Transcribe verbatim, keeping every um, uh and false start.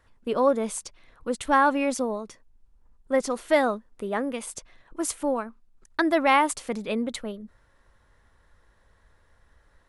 The oldest was twelve years old. Little Phil, the youngest, was four, and the rest fitted in between.